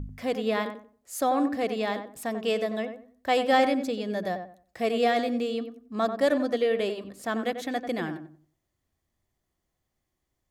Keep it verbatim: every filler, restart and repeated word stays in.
Gharial, zone gharial സങ്കേതങ്ങൾ കൈകാര്യം ചെയ്യുന്നത് ഘരിയാലിന്റെയും മഗ്ഗർ മുതലയുടെയും സംരക്ഷണത്തിനാണ്.